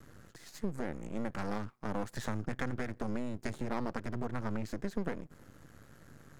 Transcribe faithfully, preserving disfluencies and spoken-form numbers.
Τι συμβαίνει, είναι καλά, αρρώστησαν, έκανε περιτομή και έχει ράματα και δεν μπορεί να γαμίσει, τι συμβαίνει?